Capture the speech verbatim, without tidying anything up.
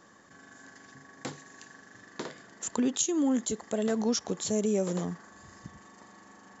включи мультик про лягушку царевну